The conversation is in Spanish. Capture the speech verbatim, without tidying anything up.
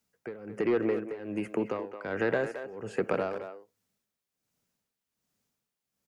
pero anteriormente han disputado carreras por separado.